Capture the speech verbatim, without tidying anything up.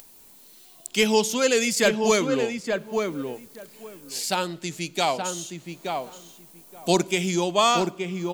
que Josué le dice, al, pueblo, le dice al pueblo, santificaos, santificaos, porque Jehová, porque Jehová